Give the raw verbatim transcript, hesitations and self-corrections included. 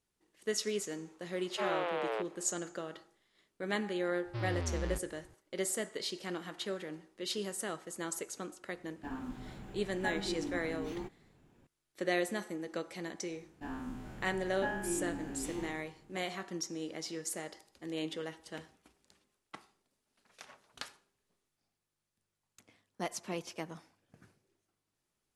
For this reason, the Holy Child will be called the Son of God. Remember your relative Elizabeth. It is said that she cannot have children, but she herself is now six months pregnant, even though she is very old. For there is nothing that God cannot do. I am the Lord's servant, said Mary. May it happen to me as you have said. And the angel left her. Let's pray together.